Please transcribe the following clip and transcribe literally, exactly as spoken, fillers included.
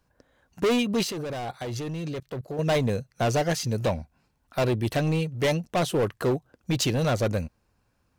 बै बैसोगोरा आइजोनि लेपटपखौ नायनो नाजागासिनो दं आरो बिथांनि बेंक पासवर्डखौ मिथिनो नाजादों।